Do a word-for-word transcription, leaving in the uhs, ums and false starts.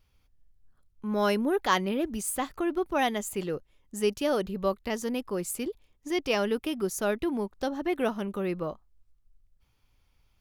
মই মোৰ কাণেৰে বিশ্বাস কৰিব পৰা নাছিলো যেতিয়া অধিবক্তাজনে কৈছিল যে তেওঁলোকে গোচৰটো মুক্তভাৱে গ্ৰহণ কৰিব।